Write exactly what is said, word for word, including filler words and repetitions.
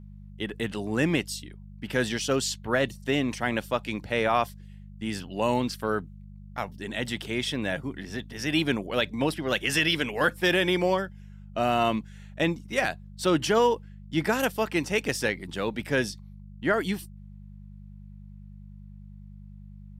It it limits you because you're so spread thin trying to fucking pay off these loans for uh, an education that who is it is it even like most people are like, is it even worth it anymore? Um, and yeah, so Joe, you gotta fucking take a second, Joe, because you're you